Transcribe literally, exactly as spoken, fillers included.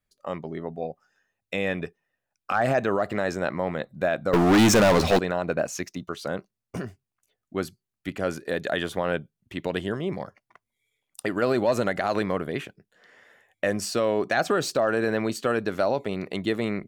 unbelievable. And I had to recognize in that moment that the reason I was holding on to that sixty percent was because it, I just wanted people to hear me more. It really wasn't a godly motivation. And so that's where it started. And then we started developing and giving